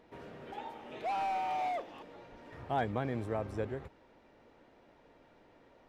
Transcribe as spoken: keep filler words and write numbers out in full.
Hi, my name is Rob Zedrick.